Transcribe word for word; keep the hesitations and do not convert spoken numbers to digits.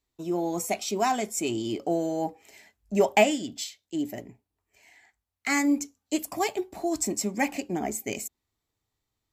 your sexuality or your age even. And it's quite important to recognize this.